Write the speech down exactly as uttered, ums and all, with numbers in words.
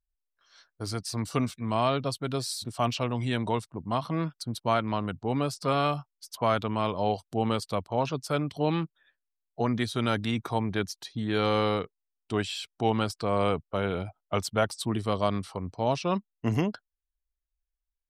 Das ist jetzt zum fünften Mal, dass wir das, die Veranstaltung hier im Golfclub machen. Zum zweiten Mal mit Burmester, das zweite Mal auch Burmester Porsche Zentrum. Und die Synergie kommt jetzt hier durch Burmester bei, als Werkszulieferant von Porsche. Mhm.